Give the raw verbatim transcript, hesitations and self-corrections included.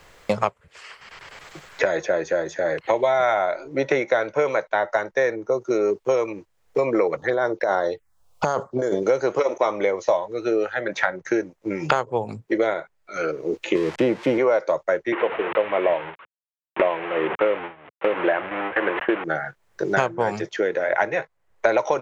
ครับใช่ใช่ใช่ใช่เพราะว่าวิธีการเพิ่มอัตราการเต้นก็คือเพิ่มเพิ่มโหลดให้ร่างกายครับหนึ่งก็คือเพิ่มความเร็วสองก็คือให้มันชันขึ้นอืมครับผมพี่ว่าเออโอเคพี่พี่คิดว่าต่อไปพี่ก็คงต้องมาลองลองเลยเพิ่มเพิ่มแรมให้มันขึ้นมาน่าจะช่วยได้อันเนี้ยแต่ละคน